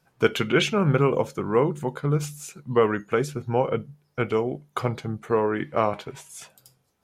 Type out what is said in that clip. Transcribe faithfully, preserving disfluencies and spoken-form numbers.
The traditional middle-of-the-road vocalists were replaced with more adult contemporary artists.